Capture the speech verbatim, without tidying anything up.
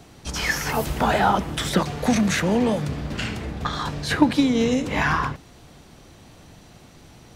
Yusuf bayağı tuzak kurmuş oğlum. Aa, çok iyi. Ya.